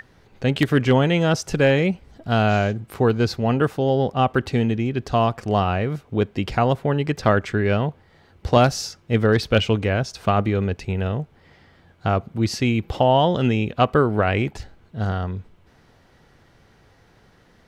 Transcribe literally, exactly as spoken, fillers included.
Thank you for joining us today uh, for this wonderful opportunity to talk live with the California Guitar Trio, plus a very special guest, Fabio Matino. Uh, we see Paul in the upper right. Um,